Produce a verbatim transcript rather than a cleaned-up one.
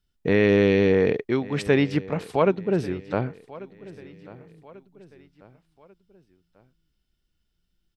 É, eu gostaria de ir para fora do Brasil, tá?